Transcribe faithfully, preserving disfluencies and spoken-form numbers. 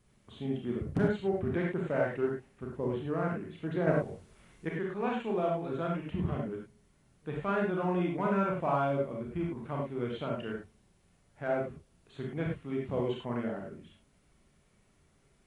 seems to be the principal predictive factor for closing your arteries. For example, if your cholesterol level is under two hundred, they find that only one out of five of the people who come to their center have significantly closed coronary arteries.